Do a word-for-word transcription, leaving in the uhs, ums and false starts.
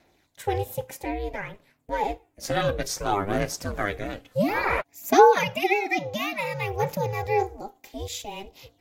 twenty-six thirty-nine. What? It's a little bit slower, but it's still very good. Yeah. So I did it again, and I went to another location.